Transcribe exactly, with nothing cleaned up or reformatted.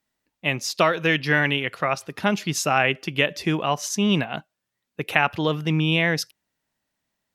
and start their journey across the countryside to get to Alcina, the capital of the Mieres.